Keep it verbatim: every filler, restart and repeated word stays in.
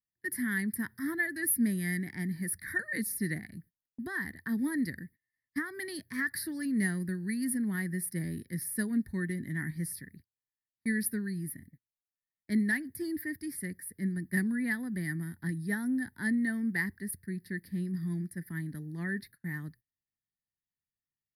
the time to honor this man and his courage today. But I wonder, how many actually know the reason why this day is so important in our history? Here's the reason. In nineteen fifty-six, in Montgomery, Alabama, a young, unknown Baptist preacher came home to find a large crowd